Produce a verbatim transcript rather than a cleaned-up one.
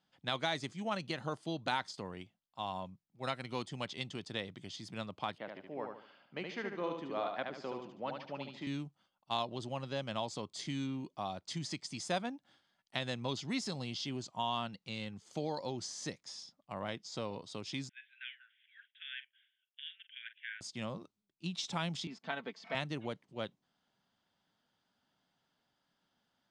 Now, guys, if you want to get her full backstory, um, we're not going to go too much into it today because she's been on the podcast before. Make sure to go to uh, episodes one twenty-two uh, was one of them, and also two, uh, two sixty-seven. And then most recently, she was on in four oh six. All right. So so she's, this is now her fourth time on the podcast. You know, each time she's kind of expanded what what